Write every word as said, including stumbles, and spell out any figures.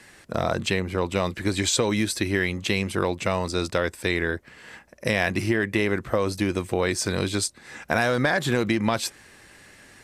uh, James Earl Jones, because you're so used to hearing James Earl Jones as Darth Vader, and to hear David Prowse do the voice, and it was just, and I imagine it would be much